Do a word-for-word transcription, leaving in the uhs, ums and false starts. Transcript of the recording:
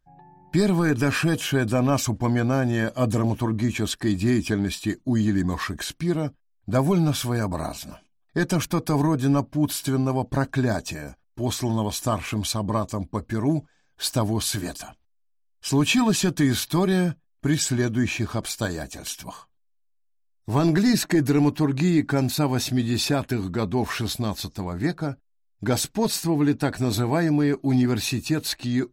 Первое дошедшее до нас упоминание о драматургической деятельности Уильяма Шекспира довольно своеобразно. Это что-то вроде напутственного проклятия, посланного старшим собратом по перу с того света. Случилась эта история при следующих обстоятельствах. В английской драматургии конца восьмидесятых годов шестнадцатого века господствовали так называемые университетские